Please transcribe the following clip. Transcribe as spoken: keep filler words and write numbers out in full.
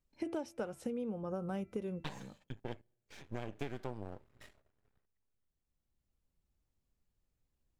下手したらセミもまだ鳴いてるみたいな鳴いてると思う。